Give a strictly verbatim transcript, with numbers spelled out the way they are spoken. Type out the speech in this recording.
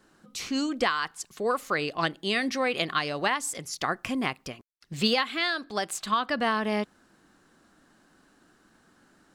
Two dots for free on Android and iOS and start connecting. Via Hemp, let's talk about it.